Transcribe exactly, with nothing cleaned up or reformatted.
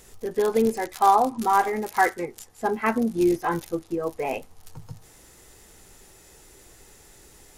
The buildings are tall, modern apartments, some having views on Tokyo Bay.